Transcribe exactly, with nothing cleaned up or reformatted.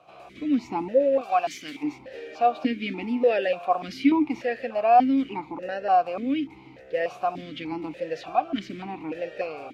¿Cómo está? Muy buenas tardes. Sea usted bienvenido a la información que se ha generado la jornada de hoy. Ya estamos llegando al fin de semana, una semana realmente